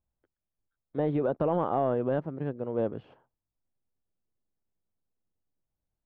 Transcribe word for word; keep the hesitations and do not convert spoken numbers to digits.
ماشي، يبقى طالما اه يبقى هي في امريكا الجنوبيه يا باشا.